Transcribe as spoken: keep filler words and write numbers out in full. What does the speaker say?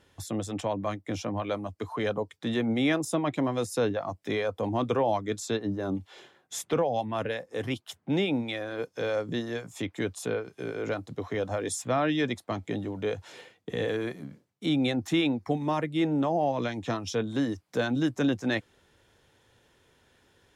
som är centralbanken som har lämnat besked. Och det gemensamma kan man väl säga att det är att de har dragit sig i en stramare riktning. Vi fick ju ett räntebesked här i Sverige. Riksbanken gjorde eh, ingenting. På marginalen kanske lite, en liten, liten